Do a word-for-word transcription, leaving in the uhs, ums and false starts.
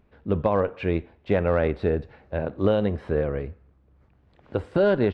laboratory-generated uh, learning theory. The third issue